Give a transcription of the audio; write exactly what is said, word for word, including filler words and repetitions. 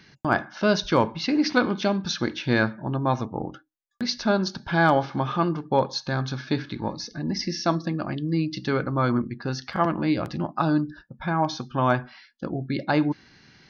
Right, first job. You see this little jumper switch here on the motherboard? This turns the power from one hundred watts down to fifty watts, and this is something that I need to do at the moment because currently I do not own a power supply that will be able